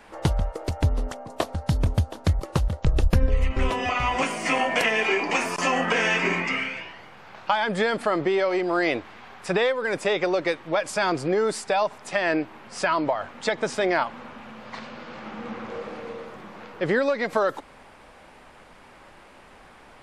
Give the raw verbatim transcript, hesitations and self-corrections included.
Hi, I'm Jim from B O E Marine. Today we're going to take a look at Wet Sound's new Stealth ten soundbar. Check this thing out. If you're looking for a